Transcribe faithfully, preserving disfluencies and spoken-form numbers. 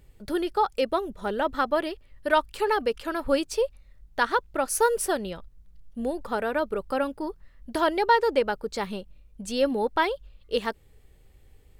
ଆଧୁନିକ ଏବଂ ଭଲ ଭାବରେ ରକ୍ଷଣାବେକ୍ଷଣ ହୋଇଛି, ତାହା ପ୍ରଶଂସନୀୟ। ମୁଁ ଘରର ବ୍ରୋକର୍‌ଙ୍କୁ ଧନ୍ୟବାଦ ଦେବାକୁ ଚାହେଁ, ଯିଏ ମୋ ପାଇଁ ଏହା